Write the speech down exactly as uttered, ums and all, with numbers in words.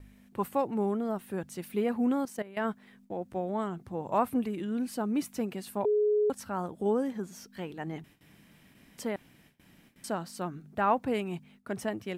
på få måneder ført til flere hundrede sager, hvor borgere på offentlige ydelser mistænkes for at overtræde rådighedsreglerne. Så som dagpenge, kontanthjælp